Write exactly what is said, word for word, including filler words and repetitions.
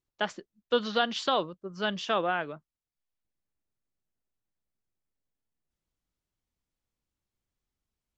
Tá se- todos os anos sobe, todos os anos sobe a água.